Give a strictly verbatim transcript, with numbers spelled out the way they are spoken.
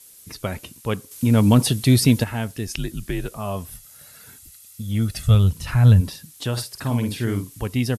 back. But, you know, Munster do seem to have this little bit of youthful talent just coming, coming through. through. But these are